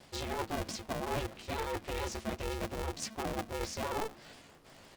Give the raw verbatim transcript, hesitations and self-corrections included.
de apoio psicológico, que a empresa foi atendida por um psicólogo policial.